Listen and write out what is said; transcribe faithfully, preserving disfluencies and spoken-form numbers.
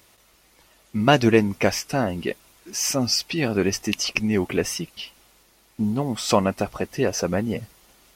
Madeleine Castingue s'inspire de l'esthétique néoclassique, non sans l'interpréter à sa manière.